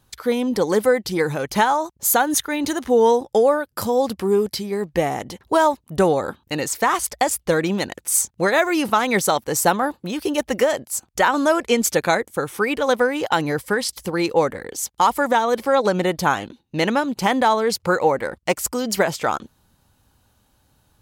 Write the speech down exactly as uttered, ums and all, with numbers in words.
Cream delivered to your hotel, sunscreen to the pool, or cold brew to your bed. Well, door, in as fast as thirty minutes. Wherever you find yourself this summer, you can get the goods. Download Instacart for free delivery on your first three orders. Offer valid for a limited time. Minimum ten dollars per order. Excludes restaurant.